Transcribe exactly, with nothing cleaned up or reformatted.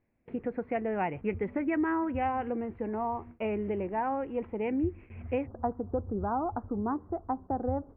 registro social de hogares. Y el tercer llamado, ya lo mencionó el delegado y el Ceremi, es al sector privado a sumarse a esta red